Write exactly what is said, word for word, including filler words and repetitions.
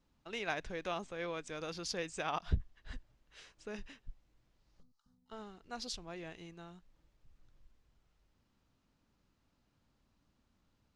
力来推断，所以我觉得是睡觉。所以，嗯，那是什么原因呢？